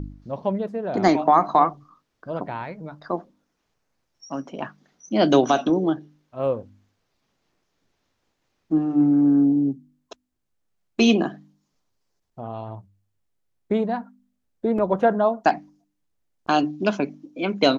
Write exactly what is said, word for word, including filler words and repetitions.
Nó không nhất thiết là cái này khó khó. Nó là cái mà. Không. Ồ thế à? Nghĩa là đồ vật đúng không ạ? Ờ. Uhm, pin à? Ờ. Pin á? Pin nó có chân đâu? Tại... À nó phải, em tưởng